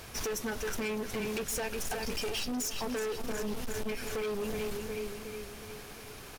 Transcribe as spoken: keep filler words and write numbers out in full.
There's not that many exact applications other than reframing.